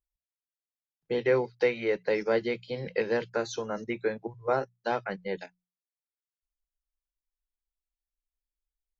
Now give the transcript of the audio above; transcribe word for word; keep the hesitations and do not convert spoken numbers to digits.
Bere urtegi eta ibaiekin edertasun handiko ingurua da gainera.